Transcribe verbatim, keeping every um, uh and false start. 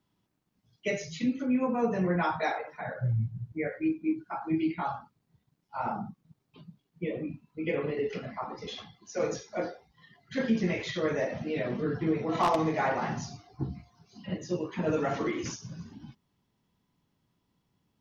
gets two from U of O, then we're knocked out entirely. We are we we we become um, you know we, we get omitted from the competition. So it's uh, tricky to make sure that you know we're doing we're following the guidelines, and so we're kind of the referees.